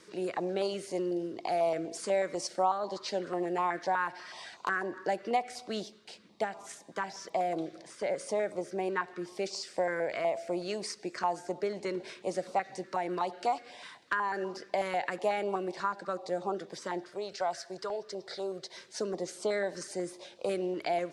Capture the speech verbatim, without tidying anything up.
amazing um, service for all the children in Ardra, and like next week that's, that um, service may not be fit for, uh, for use because the building is affected by mica. And uh, again, when we talk about the one hundred percent redress, we don't include some of the services in uh,